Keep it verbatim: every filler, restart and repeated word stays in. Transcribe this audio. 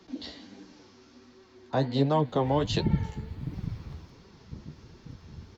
одиноко мочит.